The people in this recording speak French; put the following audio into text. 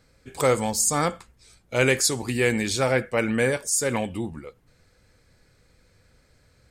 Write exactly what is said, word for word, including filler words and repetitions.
Épreuve en simple, Alex O'Brien et Jared Palmer, celle en double.